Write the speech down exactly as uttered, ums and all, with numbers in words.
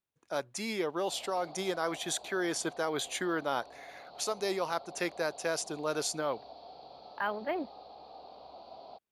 a D, a real strong D, and I was just curious if that was true or not. Someday you'll have to take that test and let us know. I will do.